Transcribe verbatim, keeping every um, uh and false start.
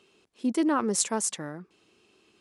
He did not mistrust her.